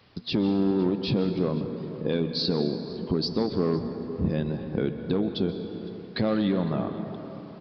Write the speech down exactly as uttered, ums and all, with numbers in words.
Two children, her son Christopher and her daughter Cariona.